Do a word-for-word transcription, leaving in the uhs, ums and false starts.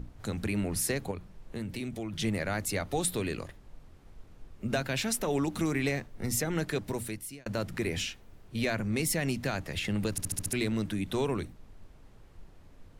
În primul secol, în timpul generației apostolilor? Dacă așa stau lucrurile, înseamnă că profeția a dat greș, iar mesianitatea și învățăturile Mântuitorului